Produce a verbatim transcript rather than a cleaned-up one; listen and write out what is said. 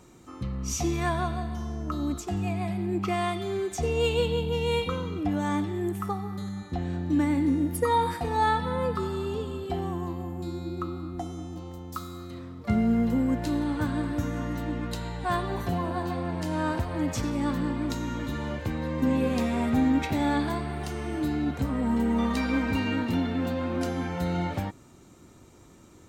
袖间真情远风，门则何以用？无端花桥烟成